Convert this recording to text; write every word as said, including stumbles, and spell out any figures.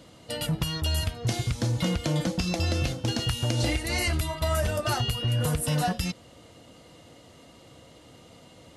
Chiri mumoyo wangu ndinoziva